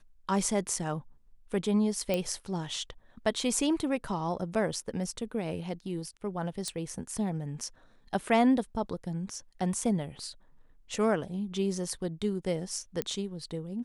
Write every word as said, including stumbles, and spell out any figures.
I said so. Virginia's face flushed, but she seemed to recall a verse that Mister Gray had used for one of his recent sermons, a friend of publicans and sinners. Surely Jesus would do this that she was doing.